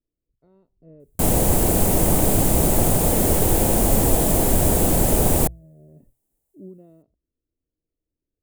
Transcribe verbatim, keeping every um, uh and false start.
eh, una